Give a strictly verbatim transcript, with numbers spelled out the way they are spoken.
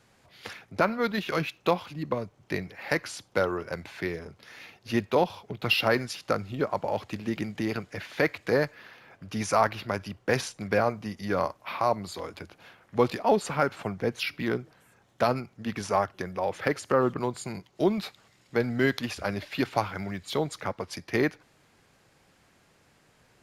Dann würde ich euch doch lieber den Hex Barrel empfehlen. Jedoch unterscheiden sich dann hier aber auch die legendären Effekte, die, sage ich mal, die besten wären, die ihr haben solltet. Wollt ihr außerhalb von Wets spielen, dann, wie gesagt, den Lauf Hex Barrel benutzen und, wenn möglichst, eine vierfache Munitionskapazität.